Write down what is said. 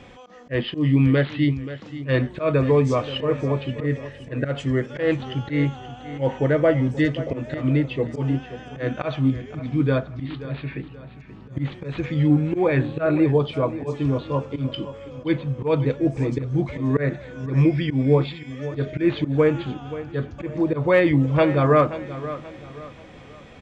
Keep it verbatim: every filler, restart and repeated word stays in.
and show you mercy and tell the Lord you are sorry for what you did and that you repent today of whatever you did to contaminate your body. And as we, we do that, be specific. Be specific. You know exactly what you have gotten yourself into, which brought the opening, the book you read, the movie you watched, the place you went to, the people, the where you hang around.